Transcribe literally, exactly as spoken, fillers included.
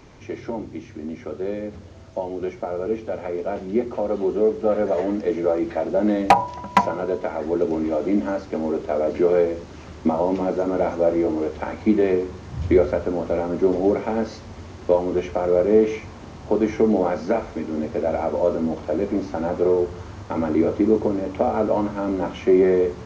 ششم پیش بینی شده، آموزش پرورش در حقیقت یک کار بزرگ داره و اون اجرایی کردن سند تحول بنیادین هست که مورد توجه مقام معظم رهبری و مورد تاکید ریاست محترم جمهور هست و آموزش پرورش خودش رو موظف میدونه که در ابعاد مختلف این سند رو عملیاتی بکنه. تا الان هم نقشه